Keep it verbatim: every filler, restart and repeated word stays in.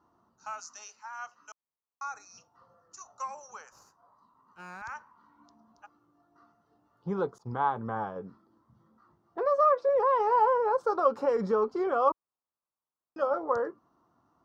Because they have nobody to go with. Huh? He looks mad, mad. And that's actually, hey, hey, that's an okay joke, you know. You know, it worked.